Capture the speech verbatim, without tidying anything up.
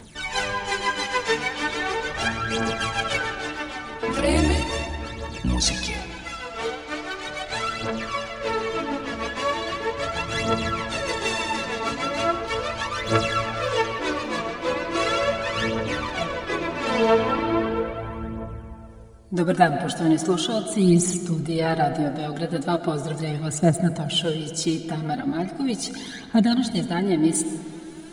Время музыки. Dobar dan, poštovani slušalci, iz studija Radio Beograda dva pozdravljaju vas Vesna Tošović i Tamara Maljković, a današnje izdanje emisije